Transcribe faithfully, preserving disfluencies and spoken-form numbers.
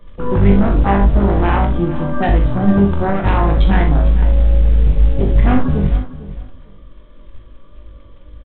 The remote also allows you to set a twenty-four hour timer. It comes with